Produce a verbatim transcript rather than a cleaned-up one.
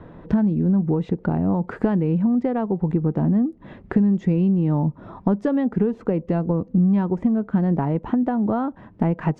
못하는 이유는 무엇일까요? 그가 내 형제라고 보기보다는 그는 죄인이요. 어쩌면 그럴 수가 있다고, 있냐고 생각하는 나의 판단과 나의 가치